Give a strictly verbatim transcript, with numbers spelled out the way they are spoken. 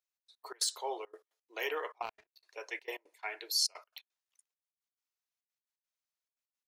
Chris Kohler later opined that the game kind of sucked.